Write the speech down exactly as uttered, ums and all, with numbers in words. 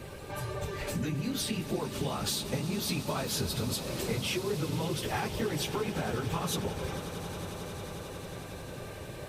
The U C four Plus and U C five systems ensure the most accurate spray pattern possible.